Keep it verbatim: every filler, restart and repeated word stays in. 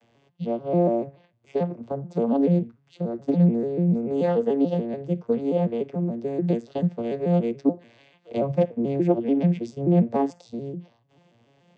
Genre, faire dans ton envie, genre, tu sais, nos nos meilleurs amis, heu, des courriers avec en mode, heu, best friend forever et tout et en fait, mais aujourd'hui même, je sais même pas ce qui